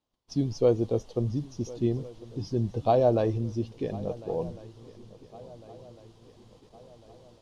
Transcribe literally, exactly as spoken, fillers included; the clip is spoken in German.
Beziehungsweise das Transitsystem ist in dreierlei Hinsicht geändert worden.